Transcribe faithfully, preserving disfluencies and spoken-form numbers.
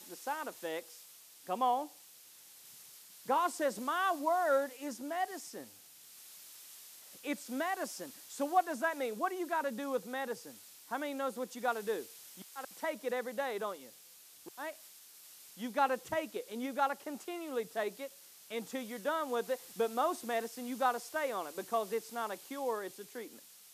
the side effects. Come on. God says, my word is medicine. It's medicine. So what does that mean? What do you got to do with medicine? How many knows what you got to do? You got to take it every day, don't you? Right? You've got to take it, and you've got to continually take it until you're done with it. But most medicine, you've got to stay on it because it's not a cure, it's a treatment.